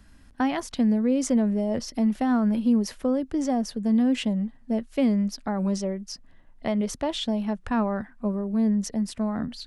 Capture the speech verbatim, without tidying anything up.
I asked him the reason of this, and found that he was fully possessed with the notion that Finns are wizards, and especially have power over winds and storms.